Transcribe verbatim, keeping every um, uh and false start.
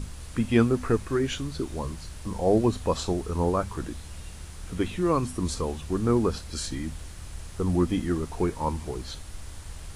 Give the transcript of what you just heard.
began their preparations at once, and all was bustle and alacrity, for the Hurons themselves were no less deceived than were the Iroquois envoys.